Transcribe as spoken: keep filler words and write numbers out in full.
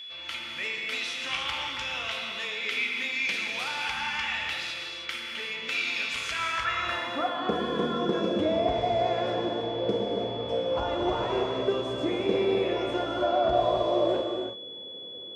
Made me stronger, made me wise, made me a solid ground again. I wiped those tears alone.